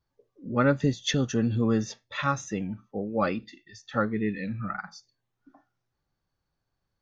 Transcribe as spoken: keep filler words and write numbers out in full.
One of his children, who is "passing" for white, is targeted and harassed.